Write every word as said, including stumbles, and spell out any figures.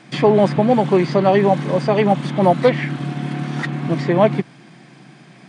chaud en ce moment, donc ça arrive en, ça arrive en plus qu'on en pêche. Donc c'est vrai qu'il